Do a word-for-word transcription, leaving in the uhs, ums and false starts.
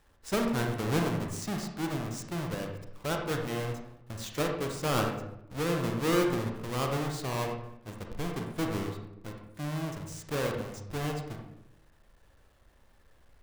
Sometimes the women would cease beating the skin bag to clap their hands and strike their sides, yelling the word in the corroborative song as the painted figures, like fiends and skeletons, danced